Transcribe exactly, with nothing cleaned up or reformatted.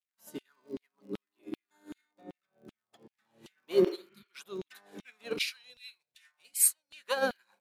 всем немногие. Меня ждут вершины и снега.